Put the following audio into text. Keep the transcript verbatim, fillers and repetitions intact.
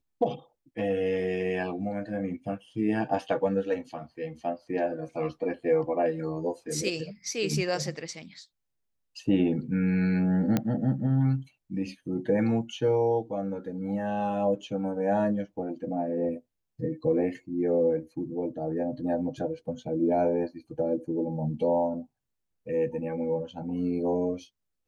Oh, eh, algún momento de mi infancia. ¿Hasta cuándo es la infancia? Infancia hasta los trece o por ahí, o doce, trece, Sí, sí, sí, doce, quince. trece años. Sí, mm, mm, mm, mm, disfruté mucho cuando tenía ocho o nueve años por el tema de- del colegio, el fútbol, todavía no tenía muchas responsabilidades, disfrutaba del fútbol un montón, eh, tenía muy buenos amigos.